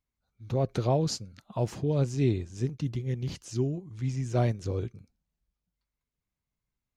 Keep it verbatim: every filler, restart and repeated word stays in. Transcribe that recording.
Dort draußen, auf hoher See, sind die Dinge nicht so, wie sie sein sollten.